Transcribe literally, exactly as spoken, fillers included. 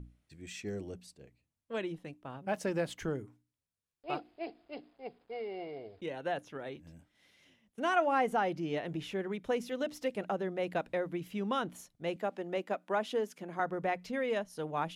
if you share lipstick. What do you think, Bob? I'd say that's true. Uh, yeah, that's right. Yeah. It's not a wise idea, and be sure to replace your lipstick and other makeup every few months. Makeup and makeup brushes can harbor bacteria, so wash